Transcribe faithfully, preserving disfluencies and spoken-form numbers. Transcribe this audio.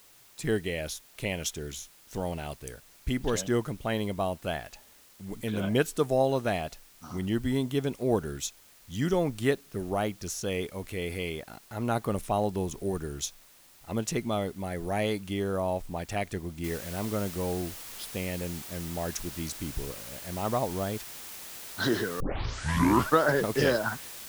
tear gas canisters thrown out there. People okay. are still complaining about that. In okay. the midst of all of that, when you're being given orders, you don't get the right to say, okay, hey, I'm not going to follow those orders. I'm going to take my, my riot gear off, my tactical gear, and I'm going to go stand and, and march with these people. Am I about right? You're right. Okay. Yeah.